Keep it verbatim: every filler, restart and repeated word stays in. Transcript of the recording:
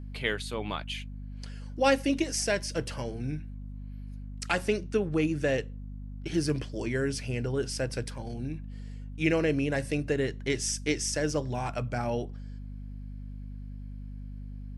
care so much? Well, I think it sets a tone. I think the way that his employers handle it sets a tone. You know what I mean? I think that it it's it says a lot about